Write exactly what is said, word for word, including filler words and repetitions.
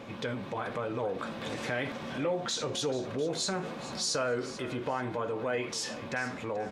You don't buy it by log, okay? Logs absorb water, so if you're buying by the weight, damp log